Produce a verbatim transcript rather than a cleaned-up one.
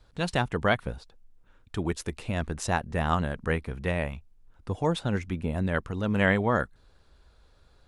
Just after breakfast, to which the camp had sat down at break of day, the horse hunters began their preliminary work.